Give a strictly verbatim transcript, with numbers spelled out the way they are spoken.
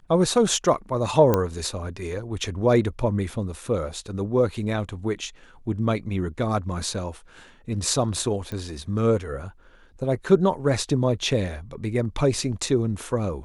I was so struck by the horror of this idea, which had weighed upon me from the first, and the working out of which would make me regard myself in some sort as his murderer, that I could not rest in my chair, but began pacing to and fro,